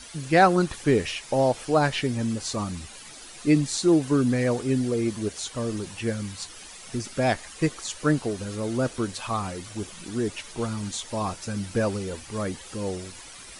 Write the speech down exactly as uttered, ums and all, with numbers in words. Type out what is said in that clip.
Gallant fish, all flashing in the sun, in silver mail inlaid with scarlet gems, his back thick sprinkled as a leopard's hide with rich brown spots and belly of bright gold.